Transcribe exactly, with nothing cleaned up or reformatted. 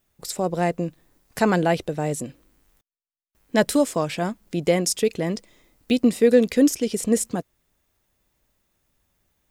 vorbereiten, kann man leicht beweisen. Naturforscher, wie Dan Strickland, bieten Vögeln künstliches Nistmaterial